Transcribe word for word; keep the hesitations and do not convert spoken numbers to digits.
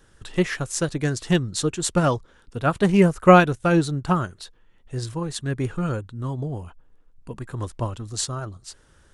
But Hish hath set against him such a spell, that after he hath cried a thousand times, his voice may be heard no more, but becometh part of the silence.